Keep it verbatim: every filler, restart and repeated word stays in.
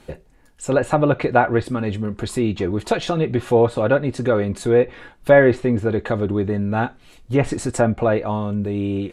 So let's have a look at that risk management procedure. We've touched on it before, so I don't need to go into it. Various things that are covered within that. Yes, it's a template on the